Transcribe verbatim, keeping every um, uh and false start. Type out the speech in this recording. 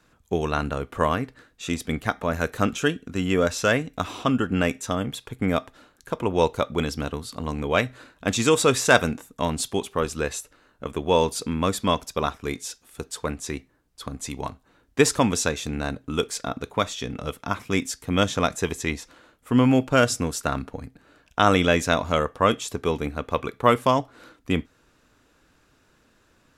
Orlando Pride. She's been capped by her country, the U S A, one hundred eight times, picking up a couple of World Cup winners' medals along the way. And she's also seventh on SportsPro's list of the world's most marketable athletes for twenty twenty-one. This conversation then looks at the question of athletes' commercial activities from a more personal standpoint. Ali lays out her approach to building her public profile, the